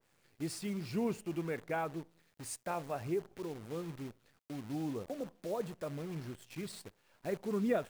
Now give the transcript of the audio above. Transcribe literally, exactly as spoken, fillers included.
Esse injusto do mercado estava reprovando o Lula. Como pode tamanha injustiça? A economia